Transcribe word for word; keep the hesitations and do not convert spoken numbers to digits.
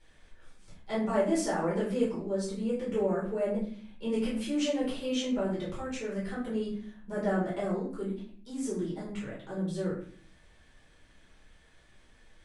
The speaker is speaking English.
And by this hour the vehicle was to be at the door when, in the confusion occasioned by the departure of the company, Madame L. could easily enter it unobserved.